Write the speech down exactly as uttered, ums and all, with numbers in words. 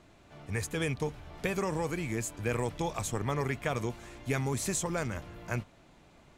En este evento, Pedro Rodríguez derrotó a su hermano Ricardo y a Moisés Solana ante